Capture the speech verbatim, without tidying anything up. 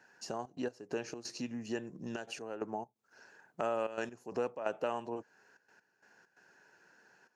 Il y a certaines choses qui lui viennent naturellement. Euh, il ne faudrait pas attendre